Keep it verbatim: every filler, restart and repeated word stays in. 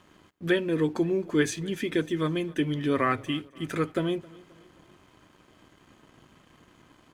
Vennero comunque significativamente migliorati i trattamenti